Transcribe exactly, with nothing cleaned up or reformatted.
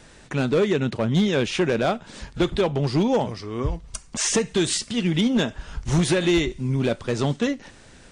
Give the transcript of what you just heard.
Clin d'œil à notre ami Chelala. Docteur, bonjour. Bonjour. Cette spiruline, vous allez nous la présenter.